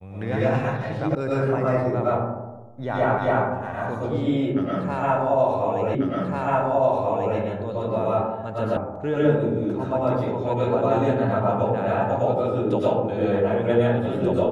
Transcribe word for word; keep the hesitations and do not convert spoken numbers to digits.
เนื้อหาที่แบบเออทำไมถึงแบบอยากอยากหาคนที่ฆ่าพ่อเขาอะไรเงี้ยฆ่าพ่อเขาอะไรเงี้ยตัวตัวว่ามันจะแบบเรื่องอื่นเข้ามาเกี่ยวข้องกับเรื่องนะครับผมนะผมก็คือจบเลยนะเรื่องนี้คือจบ